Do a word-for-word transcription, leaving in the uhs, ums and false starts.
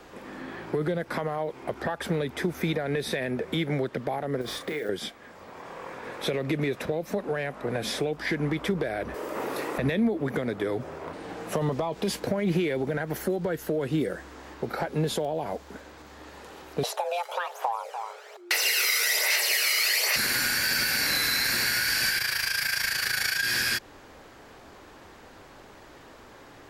We're going to come out approximately two feet on this end, even with the bottom of the stairs. So it'll give me a twelve-foot ramp, and the slope shouldn't be too bad. And then what we're going to do, from about this point here, we're going to have a four by four here. We're cutting this all out. This is going to be a platform.